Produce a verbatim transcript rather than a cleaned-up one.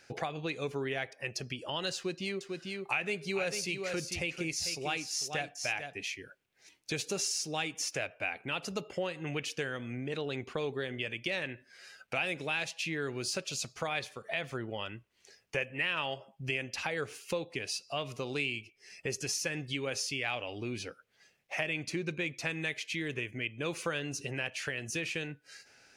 will probably overreact. And to be honest with you, with you, I think U S C, I think U S C could take could a slight, a slight step back step. this year. Just a slight step back, not to the point in which they're a middling program yet again. But I think last year was such a surprise for everyone that now the entire focus of the league is to send U S C out a loser. Heading to the Big Ten next year, they've made no friends in that transition.